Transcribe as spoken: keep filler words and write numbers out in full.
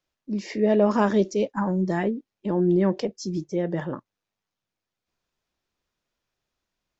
Il fut alors arrêté à Hendaye et emmené en captivité à Berlin.